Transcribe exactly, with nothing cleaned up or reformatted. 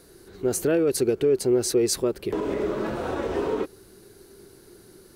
настраиваются, готовятся на свои схватки.